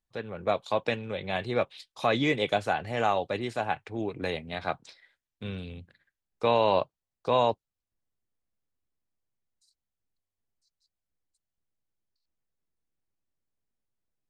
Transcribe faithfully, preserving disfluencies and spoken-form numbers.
เป็นเหมือนแบบเขาเป็นหน่วยงานที่แบบคอยยื่นเอกสารให้เราไปที่สถานทูตอะไรอย่างเงี้ยครับอืมก็ก็